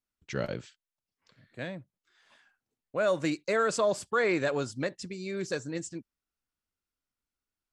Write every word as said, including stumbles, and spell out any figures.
drive. Okay. Well, the aerosol spray that was meant to be used as an instant